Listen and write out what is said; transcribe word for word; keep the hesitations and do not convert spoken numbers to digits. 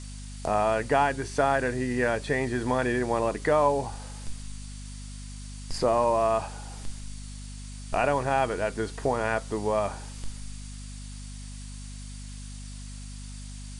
Uh, guy decided he uh, changed his mind, he didn't want to let it go. So uh, I don't have it at this point. I have to uh,